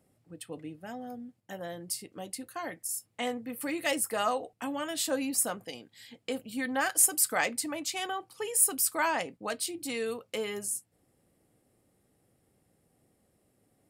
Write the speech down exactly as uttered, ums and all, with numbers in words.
which will be vellum, and then two, my two cards. And before you guys go, I want to show you something. If you're not subscribed to my channel, please subscribe. What you do is